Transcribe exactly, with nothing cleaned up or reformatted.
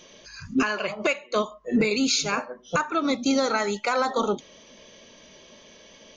Al respecto, Berisha ha prometido erradicar la corrupción